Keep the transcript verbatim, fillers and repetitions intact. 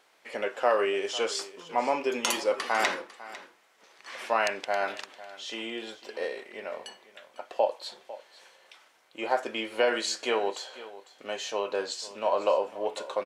making a curry. It's just my mum didn't use a pan, a frying pan. She used a, you know, a pot. You have to be very skilled to make sure there's not a lot of water content.